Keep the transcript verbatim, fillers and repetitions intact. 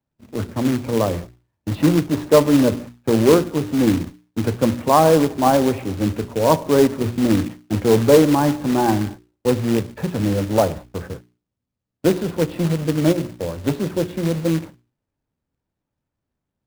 was coming to life. And she was discovering that to work with me and to comply with my wishes and to cooperate with me and to obey my commands was the epitome of life for her. This is what she had been made for. This is what she had been